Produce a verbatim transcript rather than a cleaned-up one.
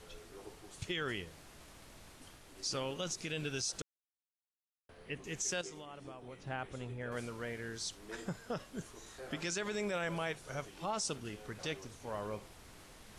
Period. So let's get into this story. It, it says a lot about what's happening here in the Raiders. Because everything that I might have possibly predicted for our